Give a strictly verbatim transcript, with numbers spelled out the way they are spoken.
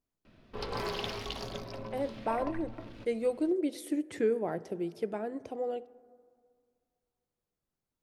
Evet, ben e, yoganın bir sürü türü var tabii ki. Ben tam olarak